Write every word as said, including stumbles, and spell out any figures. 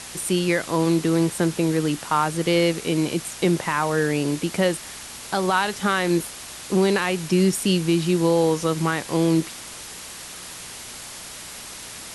see your own doing something really positive, and it's empowering because a lot of times when I do see visuals of my own